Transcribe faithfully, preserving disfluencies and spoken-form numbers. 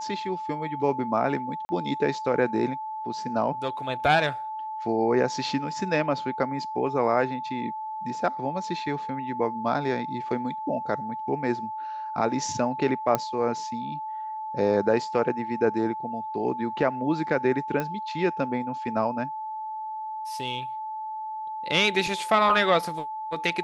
assisti o filme de Bob Marley, muito bonita a história dele, por sinal. Documentário? Foi assistir nos cinemas, fui com a minha esposa lá, a gente disse, ah, vamos assistir o filme de Bob Marley, e foi muito bom, cara, muito bom mesmo. A lição que ele passou, assim, é, da história de vida dele como um todo, e o que a música dele transmitia também no final, né? Sim. Hein, deixa eu te falar um negócio, eu vou, vou ter que